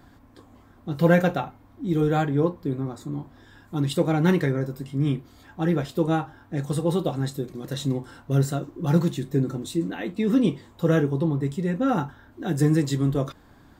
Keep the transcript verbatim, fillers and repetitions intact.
まあ、捉え方いろいろあるよっていうのが、そのあの人から何か言われた時に、あるいは人がこそこそと話している時に私の悪さ悪口言ってるのかもしれないというふうに捉えることもできれば、全然自分とは